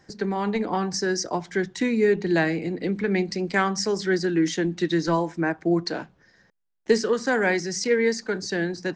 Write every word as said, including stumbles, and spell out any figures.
demanding answers after a two-year delay in implementing Council's resolution to dissolve MapWater. This also raises serious concerns that